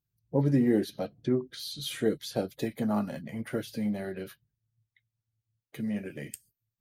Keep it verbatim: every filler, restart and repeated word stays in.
Over the years, Batuque's strips have taken on an interesting narrative community.